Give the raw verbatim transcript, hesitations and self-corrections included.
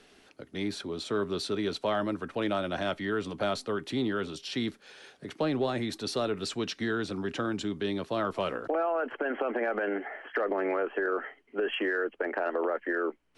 McNeese, who has served the city as fireman for twenty-nine and a half years and the past thirteen years as chief, explained why he's decided to switch gears and return to being a firefighter. Well, it's been something I've been struggling with here this year. It's been kind of a rough year